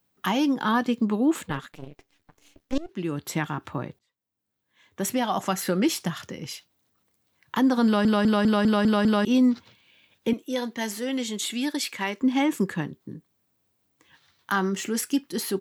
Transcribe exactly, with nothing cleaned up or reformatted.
eigenartigen Beruf nachgeht. Bibliotherapeut. Das wäre auch was für mich, dachte ich. Anderen Leuten, Leuten, Leuten, Leuten, Leuten, Leuten, Leuten, ihnen in ihren persönlichen Schwierigkeiten helfen könnten. Am Schluss gibt es so